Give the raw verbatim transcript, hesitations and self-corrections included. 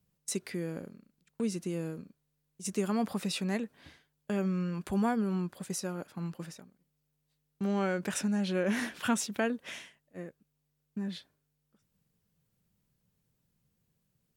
c'est que euh, du coup, ils étaient, euh, ils étaient vraiment professionnels. Euh, pour moi, mon professeur, enfin mon professeur, mon euh, personnage euh, principal, euh, personnage,